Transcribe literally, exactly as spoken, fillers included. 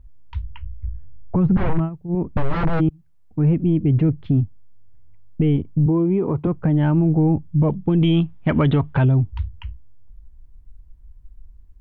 kosgal maako e warni o hebi be jokki be bo wi o tokka nyamugo babbundi heba jokka law